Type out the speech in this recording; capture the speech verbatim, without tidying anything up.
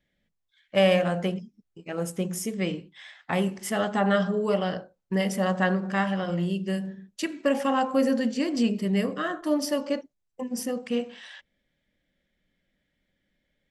É, ela tem, elas têm que se ver. Aí, se ela tá na rua, ela, né, se ela tá no carro, ela liga, tipo, para falar coisa do dia a dia, entendeu? Ah, tô não sei o quê, não sei o quê.